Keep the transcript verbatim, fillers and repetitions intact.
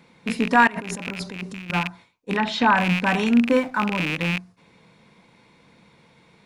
rifiutare questa prospettiva e lasciare il parente a morire.